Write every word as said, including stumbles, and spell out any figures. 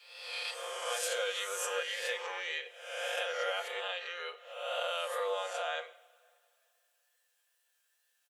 My strategy was to let you take the lead and draft behind you uh, for a long time.